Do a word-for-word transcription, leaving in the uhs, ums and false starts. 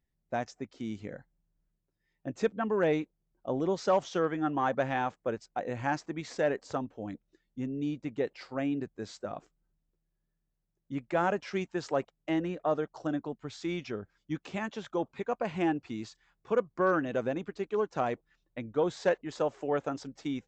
That's the key here. And tip number eight, a little self-serving on my behalf, but it's, it has to be said at some point. You need to get trained at this stuff. You got to treat this like any other clinical procedure. You can't just go pick up a handpiece, put a burr in it of any particular type, and go set yourself forth on some teeth